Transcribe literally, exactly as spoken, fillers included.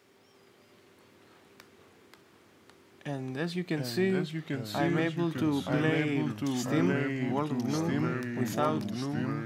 And as you can and see, you can see I'm able to play Steam World of Gnu without